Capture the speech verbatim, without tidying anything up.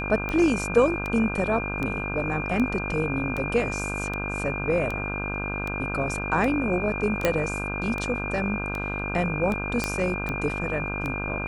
"But please don't interrupt me when I'm entertaining the guests," said Vera, "because I know what interests each of them and what to say to different people."